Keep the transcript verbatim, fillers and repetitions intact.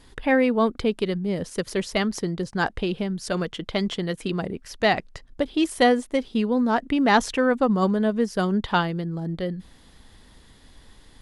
Perry won't take it amiss if Sir Sampson does not pay him so much attention as he might expect, but he says that he will not be master of a moment of his own time in London.